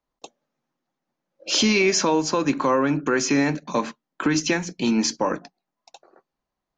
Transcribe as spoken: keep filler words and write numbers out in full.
He is also the current president of Christians in Sport.